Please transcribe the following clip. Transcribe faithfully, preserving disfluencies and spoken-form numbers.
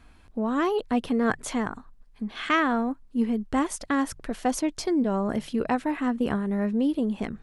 Why, I cannot tell, and how, you had best ask Professor Tyndall if you ever have the honor of meeting him.